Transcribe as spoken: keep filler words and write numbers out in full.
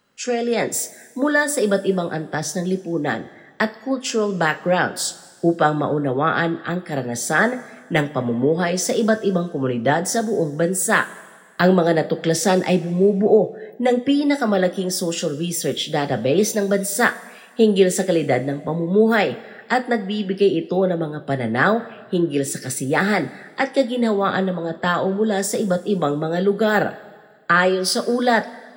trillions mula sa iba't ibang antas ng lipunan at cultural backgrounds upang maunawaan ang karanasan ng pamumuhay sa iba't ibang komunidad sa buong bansa. Ang mga natuklasan ay bumubuo ng pinakamalaking social research database ng bansa hinggil sa kalidad ng pamumuhay at nagbibigay ito ng mga pananaw hinggil sa kasiyahan at kaginhawaan ng mga tao mula sa iba't ibang mga lugar. Ayon sa ulat,